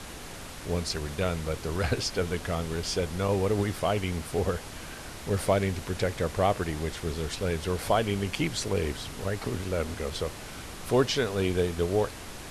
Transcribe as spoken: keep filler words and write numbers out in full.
once they were done. But the rest of the Congress said, no, what are we fighting for? We're fighting to protect our property, which was our slaves. We're fighting to keep slaves. Why could we let them go? So fortunately, they, the war